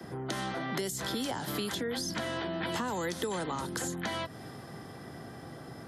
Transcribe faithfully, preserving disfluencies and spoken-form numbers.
This Kia features power door locks,